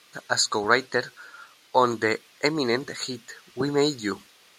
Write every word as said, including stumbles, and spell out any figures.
as co-writer on the Eminem hit "We Made You".